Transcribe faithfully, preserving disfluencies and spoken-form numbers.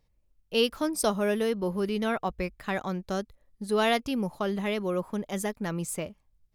এইখন চহৰলৈ বহুদিনৰ অপেক্ষাৰ অন্তত যোৱা ৰাতি মুষলধাৰে বৰষুণ এজাক নামিছে